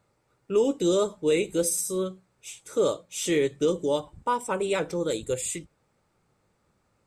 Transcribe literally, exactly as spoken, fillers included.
卢德维格斯特是德国巴伐利亚州的一个市镇。